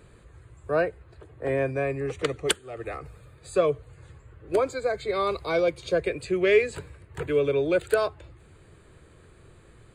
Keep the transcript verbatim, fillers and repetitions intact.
right? And then you're just gonna put your lever down. So once it's actually on, I like to check it in two ways. I do a little lift up